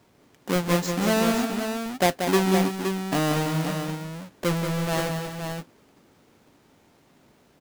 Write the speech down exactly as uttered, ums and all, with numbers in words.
There was no tatlong